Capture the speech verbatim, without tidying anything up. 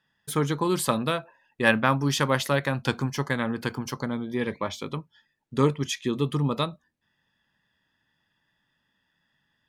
soracak olursan da yani ben bu işe başlarken takım çok önemli, takım çok önemli diyerek başladım. Dört buçuk yılda durmadan